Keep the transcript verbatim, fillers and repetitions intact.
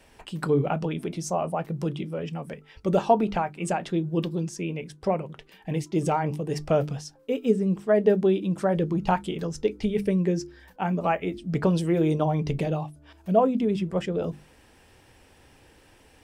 Glue, I believe, which is sort of like a budget version of it. But the Hobby Tag is actually Woodland Scenics product, and it's designed for this purpose. It is incredibly, incredibly tacky. It'll stick to your fingers, and like it becomes really annoying to get off. And all you do is you brush a little